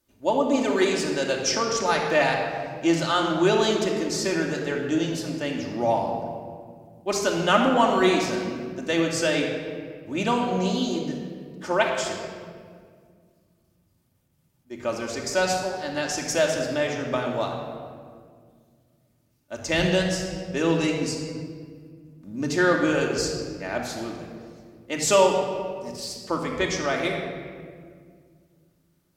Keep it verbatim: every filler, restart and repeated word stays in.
What would be the reason that a church like that is unwilling to consider that they're doing some things wrong? What's the number one reason that they would say, we don't need correction? Because they're successful, and that success is measured by what? Attendance, buildings, material goods. Yeah, absolutely. And so, it's a perfect picture right here.